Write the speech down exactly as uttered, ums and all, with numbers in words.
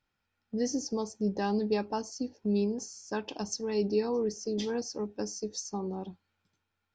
This is mostly done via passive means such as radio, receivers or passive sonar.